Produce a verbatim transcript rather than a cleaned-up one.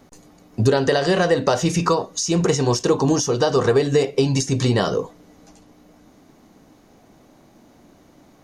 Durante la Guerra del Pacífico siempre se mostró como un soldado rebelde e indisciplinado.